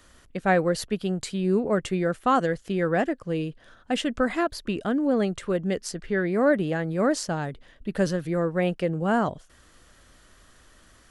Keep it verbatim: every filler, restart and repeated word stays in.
If I were speaking to you or to your father theoretically, I should perhaps be unwilling to admit superiority on your side because of your rank and wealth.